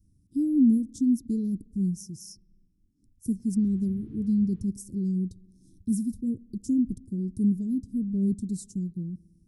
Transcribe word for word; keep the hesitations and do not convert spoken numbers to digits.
"Here merchants be like princes," said his mother, reading the text aloud, as if it were a trumpet call to invite her boy to the struggle.